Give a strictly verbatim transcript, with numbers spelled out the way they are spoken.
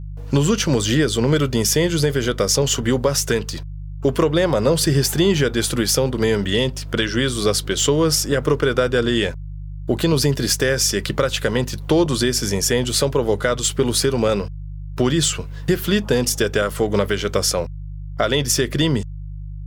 Nos últimos dias, o número de incêndios em vegetação subiu bastante. O problema não se restringe à destruição do meio ambiente, prejuízos às pessoas e à propriedade alheia. O que nos entristece é que praticamente todos esses incêndios são provocados pelo ser humano. Por isso, reflita antes de atear fogo na vegetação. Além de ser crime,